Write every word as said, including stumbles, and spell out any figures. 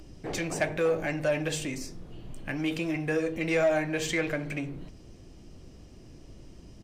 manufacturing sector and the industries, and making India, India an industrial country.